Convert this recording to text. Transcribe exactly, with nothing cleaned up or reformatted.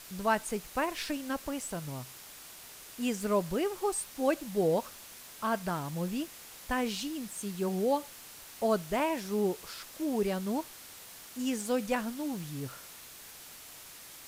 двадцять перший написано: «І зробив Господь Бог Адамові та жінці його одежу шкуряну і зодягнув їх».